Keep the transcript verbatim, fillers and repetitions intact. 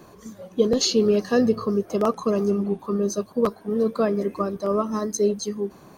Yanashimiye kandi komite bakoranye mu gukomeza kubaka ubumwe bw'Abanyarwanda baba hanze y'igihugu.